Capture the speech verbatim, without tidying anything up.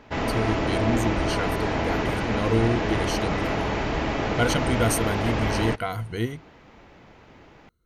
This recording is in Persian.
تو به روز و پیشرفت دقیق اینا رو برشته میکنم. برشم توی دسته‌بندی ویژه قهوه